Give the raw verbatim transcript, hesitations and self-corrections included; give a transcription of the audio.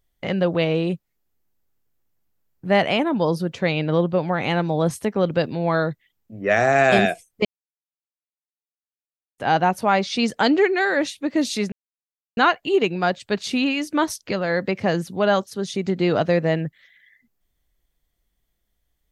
in the way that animals would train, a little bit more animalistic, a little bit more. Yeah. Uh, that's why she's undernourished, because she's not eating much, but she's muscular, because what else was she to do other than